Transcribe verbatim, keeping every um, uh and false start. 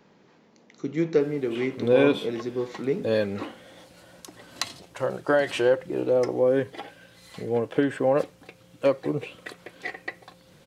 Could you tell me the way to mount Elizabeth link? And turn the crankshaft to get it out of the way. You want to push on it upwards.